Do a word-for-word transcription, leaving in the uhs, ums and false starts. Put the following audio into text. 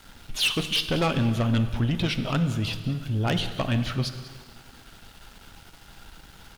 als Schriftsteller in seinen politischen Ansichten leicht beeinflusst